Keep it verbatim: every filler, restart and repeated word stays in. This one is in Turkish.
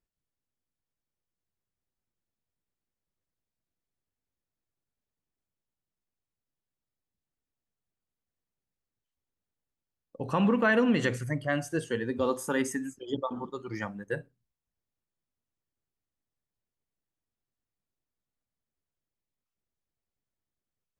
Okan Buruk ayrılmayacak zaten, kendisi de söyledi. Galatasaray istediği sürece ben burada duracağım dedi.